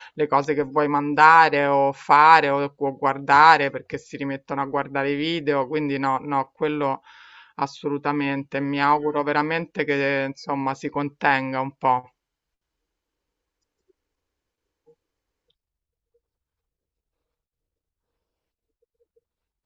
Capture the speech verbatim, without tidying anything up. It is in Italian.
le cose che vuoi mandare o fare o, o guardare perché si rimettono a guardare i video, quindi no, no, quello assolutamente. Mi auguro veramente che insomma si contenga un po'.